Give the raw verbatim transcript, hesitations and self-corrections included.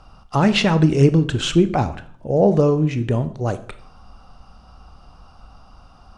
I shall be able to sweep out all those you don't like.